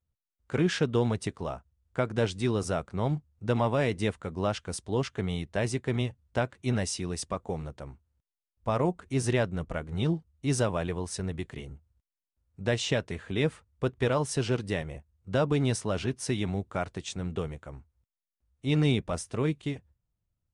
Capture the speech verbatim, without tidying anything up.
Крыша дома текла. Как дождило за окном, домовая девка Глашка с плошками и тазиками так и носилась по комнатам. Порог изрядно прогнил и заваливался на бекрень. Дощатый хлев подпирался жердями, дабы не сложиться ему карточным домиком. Иные постройки